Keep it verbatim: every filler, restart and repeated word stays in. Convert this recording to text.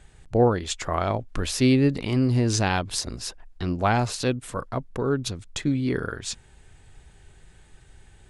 Borri's trial proceeded in his absence and lasted for upwards of two years.